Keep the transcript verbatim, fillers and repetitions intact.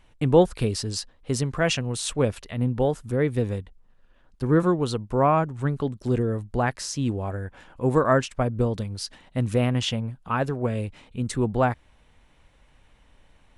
In both cases, his impression was swift and in both very vivid. The river was a broad, wrinkled glitter of black sea water, overarched by buildings, and vanishing, either way, into a black